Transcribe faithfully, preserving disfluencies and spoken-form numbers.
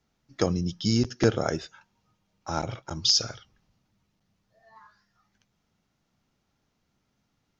Gawn ni gyd gyrraedd ar amser.